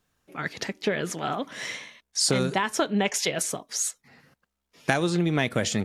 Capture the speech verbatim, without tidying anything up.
architecture as well. So and that's what Next.js solves. That was going to be my question.